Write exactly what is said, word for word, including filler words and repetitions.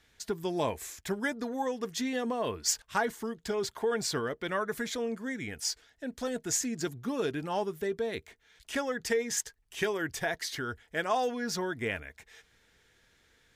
of the loaf to rid the world of G M Os, high fructose corn syrup, and artificial ingredients, and plant the seeds of good in all that they bake. Killer taste, killer texture, and always organic.